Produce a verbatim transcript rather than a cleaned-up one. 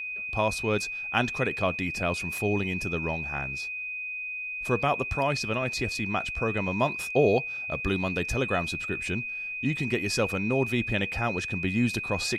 passwords and credit card details from falling into the wrong hands. For about the price of an I T F C Match Programme a month or a Blue Monday Telegram subscription, you can get yourself a NordVPN account which can be used across